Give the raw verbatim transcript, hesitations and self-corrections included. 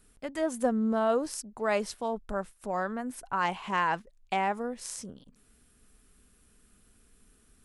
It is the most graceful performance I have ever seen.